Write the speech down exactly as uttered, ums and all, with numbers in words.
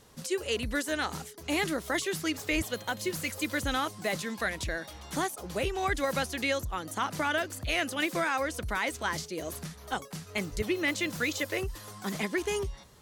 to eighty percent off. And refresh your sleep space with up to sixty percent off bedroom furniture. Plus, way more doorbuster deals on top products and twenty-four hour surprise flash deals. Oh, and did we mention free shipping on everything?